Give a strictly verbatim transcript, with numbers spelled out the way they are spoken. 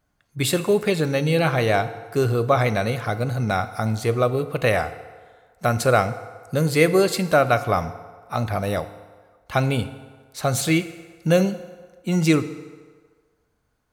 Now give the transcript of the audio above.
बिसोरखौ फेजेननायनि राहाया गोहो बाहायनानै हागोन होन्ना आं जेब्लाबो फोथाया। दानसोरां, नों जेबो सिन्था दाख्लाम आं थानायाव। थांनि, सानस्त्रि, नों इनजिउर्ड।